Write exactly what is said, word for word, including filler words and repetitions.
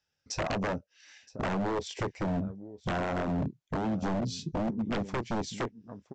to other uh, war-stricken um, regions. Unfortunately, strict